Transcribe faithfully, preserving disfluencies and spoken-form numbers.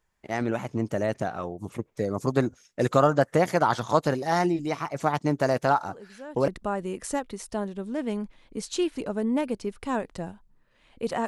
اعمل واحد اتنين تلاته، او المفروض المفروض ال- القرار ده اتاخد عشان خاطر الاهلي ليه حق في واحد اتنين تلاته. لا، هو exerted by the accepted standard of living is chiefly of a negative character. It